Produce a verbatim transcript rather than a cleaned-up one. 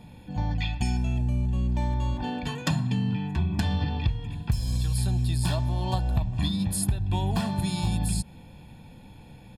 Chtěl jsem ti zavolat a být s tebou víc.